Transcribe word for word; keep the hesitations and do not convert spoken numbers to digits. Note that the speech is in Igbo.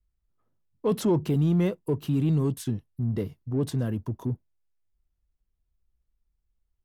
Otu oke n'ime oke iri na otu nde bụ otu narị puku.